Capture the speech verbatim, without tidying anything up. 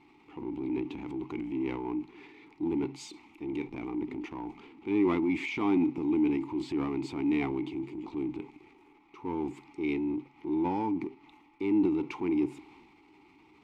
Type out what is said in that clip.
probably need to have a look at a video on limits and get that under control. But anyway, we've shown that the limit equals zero, and so now we can conclude that twelve n log n to the twentieth